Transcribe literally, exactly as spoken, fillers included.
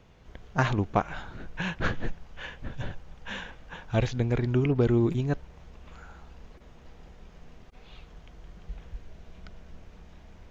Ah lupa. Harus dengerin dulu baru inget.